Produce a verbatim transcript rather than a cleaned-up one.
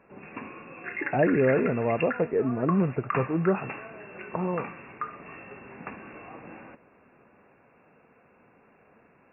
ايوه ايوه انا بعرفك المعلومه، انت كنت هتقول زحل. اه